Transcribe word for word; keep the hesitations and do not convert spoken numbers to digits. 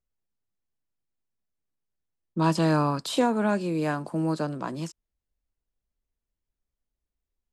맞아요. 취업을 하기 위한 공모전 많이 했